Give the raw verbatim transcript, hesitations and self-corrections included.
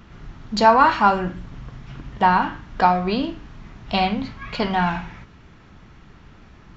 Jawaharlal Gauri and Ketna